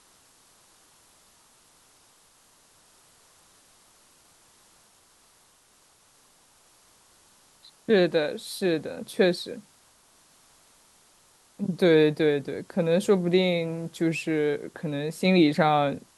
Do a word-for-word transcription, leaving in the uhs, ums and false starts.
是的，是的，确实。对对对，可能说不定就是可能心理上